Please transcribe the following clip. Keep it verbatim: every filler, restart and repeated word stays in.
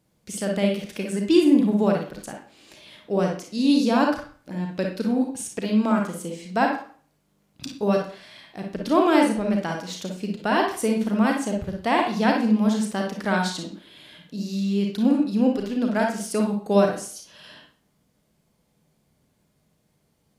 після деяких таких запізнень говорить про це. От, і як Петру сприймати цей фідбек? От, Петро має запам'ятати, що фідбек – це інформація про те, як він може стати кращим. І тому йому потрібно брати з цього користь.